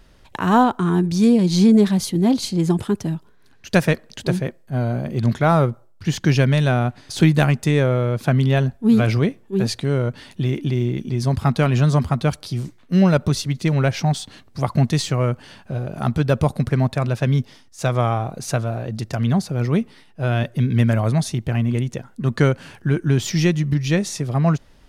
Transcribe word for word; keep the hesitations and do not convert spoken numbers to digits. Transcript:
a un biais générationnel chez les emprunteurs. Tout à fait, tout à oui. fait. Euh, et donc là, plus que jamais, la solidarité euh, familiale oui. va jouer oui. parce que euh, les, les, les emprunteurs, les jeunes emprunteurs qui ont la possibilité, ont la chance de pouvoir compter sur euh, un peu d'apport complémentaire de la famille, ça va, ça va être déterminant, ça va jouer. Euh, et, mais malheureusement, c'est hyper inégalitaire. Donc euh, le, le sujet du budget, c'est vraiment le